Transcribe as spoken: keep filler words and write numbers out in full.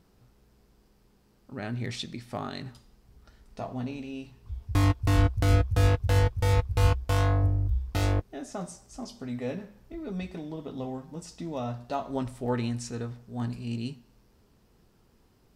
Around here should be fine. Dot one eighty. Yeah, sounds sounds pretty good. Maybe we'll make it a little bit lower. Let's do a dot one forty instead of one eighty.